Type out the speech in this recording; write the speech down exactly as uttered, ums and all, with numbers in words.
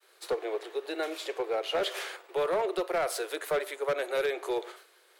stopniowo, tylko dynamicznie pogarszać, bo rąk do pracy wykwalifikowanych na rynku